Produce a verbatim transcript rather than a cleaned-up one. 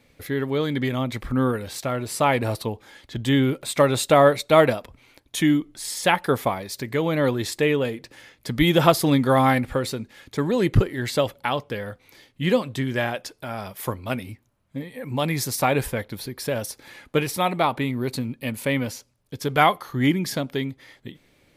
If you're willing to be an entrepreneur, to start a side hustle, to do start a star startup, to sacrifice, to go in early, stay late, to be the hustle and grind person, to really put yourself out there, you don't do that uh, for money. Money's a side effect of success, but it's not about being rich and, and famous. It's about creating something that